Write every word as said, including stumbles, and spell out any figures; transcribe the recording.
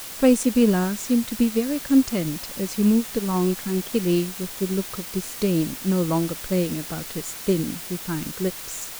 Tracy Villa seemed to be very content as he moved along tranquilly with the look of disdain no longer playing about his thin, refined lips.